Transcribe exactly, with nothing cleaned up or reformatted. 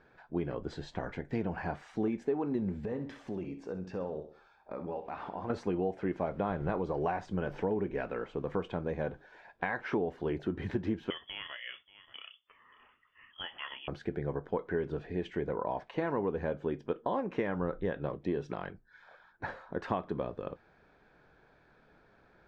We know this is Star Trek. They don't have fleets. They wouldn't invent fleets until, uh, well, honestly, Wolf three five nine, and that was a last-minute throw together. So the first time they had actual fleets would be the Deep Space. I'm skipping over periods of history that were off camera where they had fleets, but on camera, yeah, no, D S nine. I talked about that.